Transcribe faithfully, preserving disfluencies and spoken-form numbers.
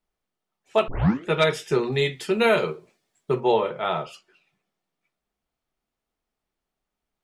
"What that I still need to know?" the boy asked.